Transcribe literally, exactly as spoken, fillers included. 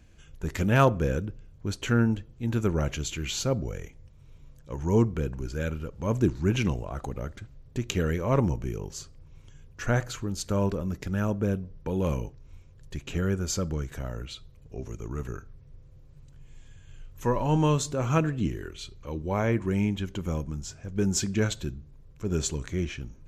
The canal bed was turned into the Rochester subway. A road bed was added above the original aqueduct to carry automobiles. Tracks were installed on the canal bed below to carry the subway cars over the river. For almost a hundred years, a wide range of developments have been suggested for this location.